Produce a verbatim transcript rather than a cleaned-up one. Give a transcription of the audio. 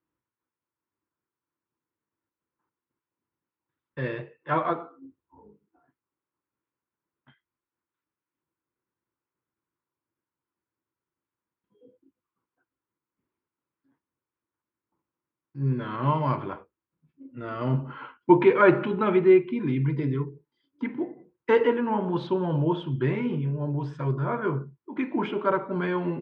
É, a, a- não, Ávila, não. Porque olha, tudo na vida é equilíbrio, entendeu? Tipo, e- ele não almoçou um almoço bem, um almoço saudável, o que custa o cara comer um,